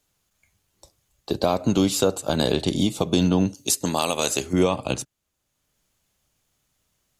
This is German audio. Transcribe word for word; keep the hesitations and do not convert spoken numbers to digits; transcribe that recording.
Der Datendurchsatz einer Lte-E-Verbindung ist normalerweise höher als